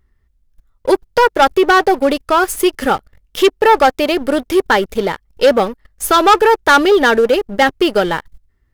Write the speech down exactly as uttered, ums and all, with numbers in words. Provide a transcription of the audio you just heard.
ଉକ୍ତ ପ୍ରତିବାଦଗୁଡ଼ିକ ଶୀଘ୍ର କ୍ଷିପ୍ର ଗତିରେ ବୃଦ୍ଧି ପାଇଥିଲା ଏବଂ ସମଗ୍ର ତାମିଲନାଡୁରେ ବ୍ୟାପିଗଲା ।